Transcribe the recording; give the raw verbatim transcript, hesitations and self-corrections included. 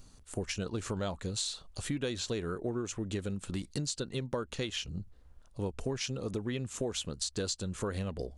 Fortunately for Malchus, a few days later orders were given for the instant embarkation of a portion of the reinforcements destined for Hannibal.